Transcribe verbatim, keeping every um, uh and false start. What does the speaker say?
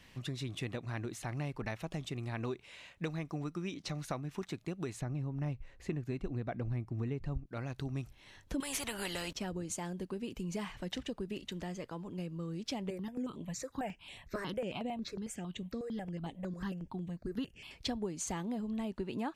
Chương trình Chuyển động Hà Nội sáng nay của Đài Phát thanh Truyền hình Hà Nội đồng hành cùng với quý vị trong sáu mươi phút trực tiếp buổi sáng ngày hôm nay. Xin được giới thiệu người bạn đồng hành cùng với Lê Thông, đó là Thu Minh. Thu Minh xin được gửi lời chào buổi sáng tới quý vị thính giả và chúc cho quý vị chúng ta sẽ có một ngày mới tràn đầy năng lượng và sức khỏe. Và hãy để ép em chín mươi sáu chúng tôi làm người bạn đồng hành cùng với quý vị trong buổi sáng ngày hôm nay quý vị nhé.